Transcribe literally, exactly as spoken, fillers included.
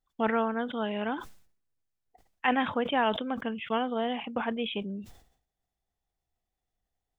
مرة وانا صغيرة، انا اخواتي على طول ما كانش وانا صغيرة يحبوا حد يشيلني.